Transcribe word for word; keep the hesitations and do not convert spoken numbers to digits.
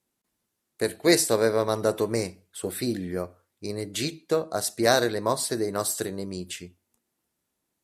Per questo aveva mandato me, suo figlio, in Egitto a spiare le mosse dei nostri nemici.